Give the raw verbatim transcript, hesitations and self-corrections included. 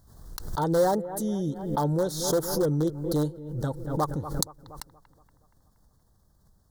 Anayanti amwe software meken dan kpakum.